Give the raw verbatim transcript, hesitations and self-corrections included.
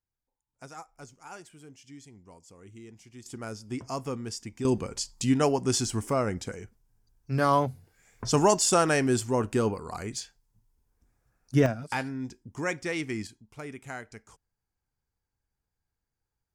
As as Alex was introducing Rod, sorry, he introduced him as the other Mister Gilbert. Do you know what this is referring to? No. So Rod's surname is Rod Gilbert, right? Yeah. And Greg Davies played a character called